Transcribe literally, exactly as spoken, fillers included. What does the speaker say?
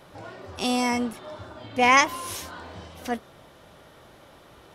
and Beth